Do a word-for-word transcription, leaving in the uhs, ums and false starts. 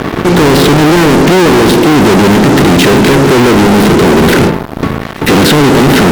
Il nostro non è più allo studio di una pittrice che è quello di una fotografa. Era solita infatti